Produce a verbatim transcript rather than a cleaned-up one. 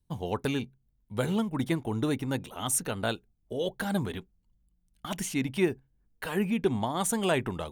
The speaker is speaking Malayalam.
ഹോട്ടലിൽ വെള്ളം കുടിക്കാൻ കൊണ്ടുവയ്ക്കുന്ന ഗ്ലാസ് കണ്ടാൽ ഓക്കാനം വരും. അത് ശരിക്ക് കഴുകിയിട്ട് മാസങ്ങളായിട്ടുണ്ടാകും.